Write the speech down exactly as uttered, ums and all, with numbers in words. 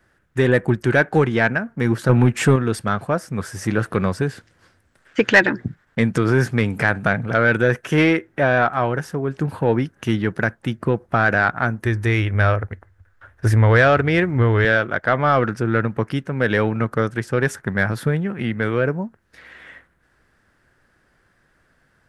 De la cultura coreana me gustan mucho los manhwas, no sé si los conoces. Sí, claro. Entonces me encantan. La verdad es que ah, ahora se ha vuelto un hobby que yo practico para antes de irme a dormir. O sea, si me voy a dormir, me voy a la cama, abro el celular un poquito, me leo uno que otra historia hasta que me da sueño y me duermo.